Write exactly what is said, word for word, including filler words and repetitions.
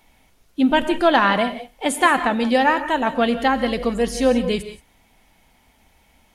In particolare, è stata migliorata la qualità delle conversioni dei